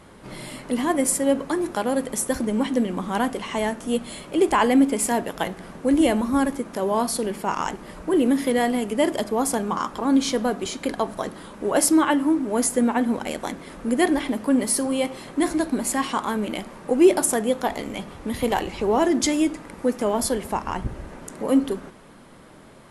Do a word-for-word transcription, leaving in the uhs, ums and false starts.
لهذا السبب أنا قررت أستخدم واحدة من المهارات الحياتية اللي تعلمتها سابقا، واللي هي مهارة التواصل الفعال، واللي من خلالها قدرت أتواصل مع أقران الشباب بشكل أفضل وأسمع لهم واستمع لهم أيضا، وقدرنا احنا كلنا سوية نخلق مساحة آمنة وبيئة صديقة لنا من خلال الحوار الجيد والتواصل الفعال. وأنتم